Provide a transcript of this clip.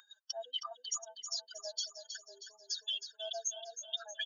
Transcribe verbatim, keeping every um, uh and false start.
Dadurch kommt es dann zu gewalttätigen Bewegungen zwischen Förderseil und Treibstoff.